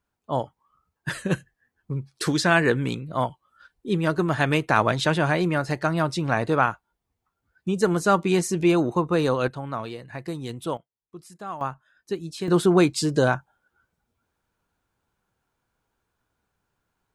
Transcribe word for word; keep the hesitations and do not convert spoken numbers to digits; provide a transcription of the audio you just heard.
哦屠杀人民哦，疫苗根本还没打完，小小孩疫苗才刚要进来，对吧？你怎么知道 B A 四 B A 五 会不会有儿童脑炎还更严重？不知道啊，这一切都是未知的啊。